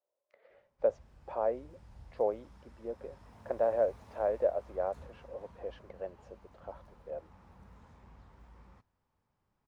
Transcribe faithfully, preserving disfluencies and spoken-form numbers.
Das Pai-Choi-Gebirge kann daher als Teil der asiatisch-europäischen Grenze betrachtet werden.